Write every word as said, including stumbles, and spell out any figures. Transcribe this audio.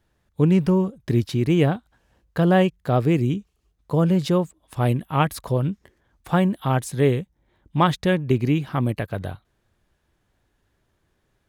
ᱩᱱᱤ ᱫᱚ ᱛᱨᱤᱪᱤ ᱨᱮᱭᱟᱜ ᱠᱟᱞᱟᱭ Kaviri college of fine arts ᱠᱷᱚᱱ ᱯᱷᱟᱭᱤᱱ ᱟᱨᱴᱥ ᱨᱮ ᱢᱟᱥᱴᱟᱨ ᱰᱤᱜᱽᱨᱤᱭ ᱦᱟᱢᱮᱴ ᱟᱠᱟᱫᱟ ᱾